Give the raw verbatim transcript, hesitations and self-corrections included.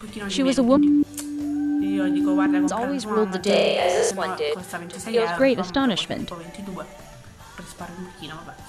She was a woman. Always ruled the day as this one did, to Theo's great astonishment.